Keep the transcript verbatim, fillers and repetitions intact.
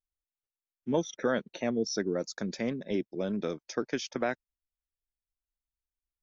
Most current Camel cigarettes contain a blend of Turkish tobacco.